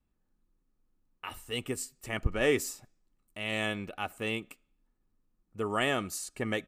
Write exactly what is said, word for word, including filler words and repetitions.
I think it's Tampa Bay's. And I think the Rams can make